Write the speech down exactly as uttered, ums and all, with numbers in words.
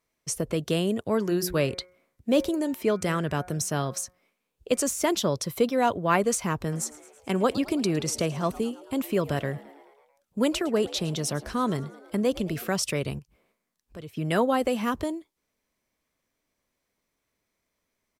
that they gain or lose weight, making them feel down about themselves. It's essential to figure out why this happens and what you can do to stay healthy and feel better. Winter weight changes are common and they can be frustrating. But if you know why they happen,